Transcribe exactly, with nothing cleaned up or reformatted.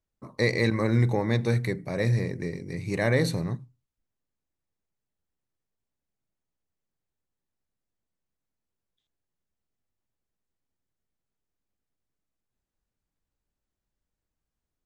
E- El, el único momento es que pares de, de- de girar eso, ¿no?